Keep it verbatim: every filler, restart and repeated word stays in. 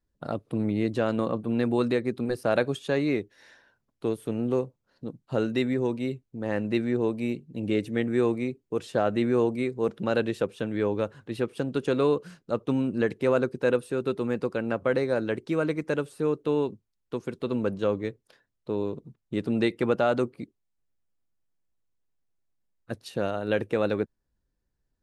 अब तुम ये जानो, अब तुमने बोल दिया कि तुम्हें सारा कुछ चाहिए, तो सुन लो। हल्दी भी होगी, मेहंदी भी होगी, एंगेजमेंट भी होगी, और शादी भी होगी, और तुम्हारा रिसेप्शन भी होगा। रिसेप्शन तो चलो, अब तुम लड़के वालों की तरफ से हो तो तुम्हें तो करना पड़ेगा, लड़की वाले की तरफ से हो तो तो फिर तो तुम बच जाओगे। तो ये तुम देख के बता दो कि अच्छा, लड़के वालों के।